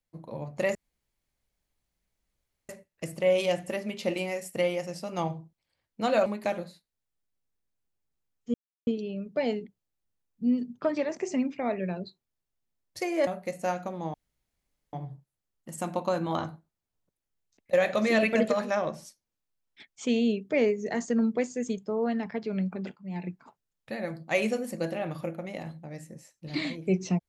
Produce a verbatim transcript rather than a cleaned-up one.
o tres estrellas, tres Michelin estrellas, eso no. No le va muy caros. Sí, pues, mm, ¿consideras que están infravalorados? Sí, creo que está como, está un poco de moda. Pero hay comida Sí, rica pero en yo, todos lados. sí, pues, hasta en un puestecito en la calle uno encuentra comida rica. Claro, ahí es donde se encuentra la mejor comida, a veces, en la calle. Exacto.